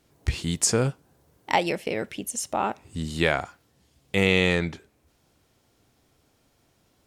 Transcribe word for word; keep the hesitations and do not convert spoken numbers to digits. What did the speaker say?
pizza. At your favorite pizza spot? Yeah. And